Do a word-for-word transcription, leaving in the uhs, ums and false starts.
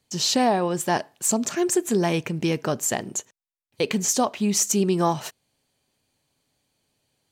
to share was that sometimes a delay can be a godsend. It can stop you steaming off